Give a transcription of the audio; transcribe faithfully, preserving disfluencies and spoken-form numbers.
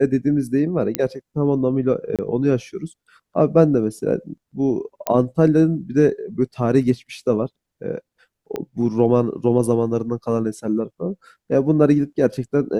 e, dediğimiz deyim var ya, gerçekten tam anlamıyla e, onu yaşıyoruz. Abi ben de mesela bu Antalya'nın bir de böyle tarihi geçmişi de var. E, o- bu roman Roma zamanlarından kalan eserler falan. Ya bunlara gidip gerçekten